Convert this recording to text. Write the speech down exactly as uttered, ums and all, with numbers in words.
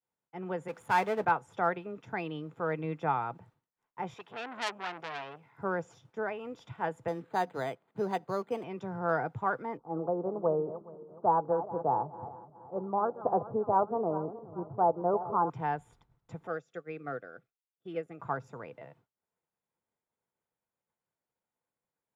and was excited about starting training for a new job. As she came home one day, her estranged husband, Cedric, who had broken into her apartment and laid in wait, stabbed her to death. In March of two thousand eight, he pled no contest to first-degree murder. He is incarcerated.